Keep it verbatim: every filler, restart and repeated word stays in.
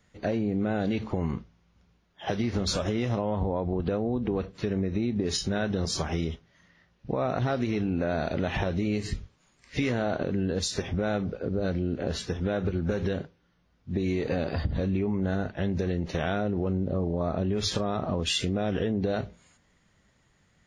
أيمانكم. حديث صحيح رواه أبو داود والترمذي بإسناد صحيح. وهذه الأحاديث فيها الاستحباب الاستحباب البدء باليمنى عند الانتعال واليسرى أو الشمال عند